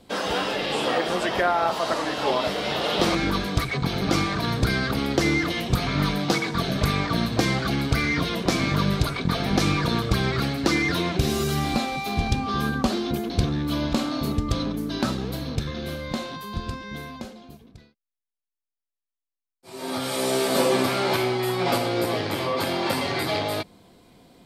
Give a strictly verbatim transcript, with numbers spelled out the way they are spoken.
Musica fatta con il cuore.